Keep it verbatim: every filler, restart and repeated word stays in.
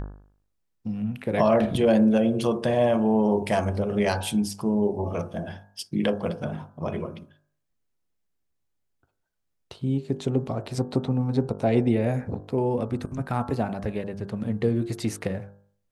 हम्म, correct. और जो enzymes होते हैं वो केमिकल रिएक्शंस को वो करते हैं, स्पीड अप करते हैं हमारी बॉडी में। ठीक है चलो, बाकी सब तो तूने मुझे बता ही दिया है। तो अभी तुम्हें कहाँ पे जाना था, कह रहे थे तुम इंटरव्यू किस चीज़ का है?